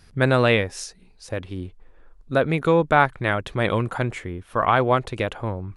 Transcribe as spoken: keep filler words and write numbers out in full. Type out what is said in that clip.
"Menelaus," said he, "let me go back now to my own country, for I want to get home."